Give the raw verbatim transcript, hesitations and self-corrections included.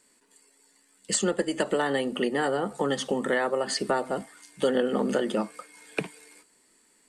És una petita plana inclinada on es conreava la civada, d'on el nom del lloc.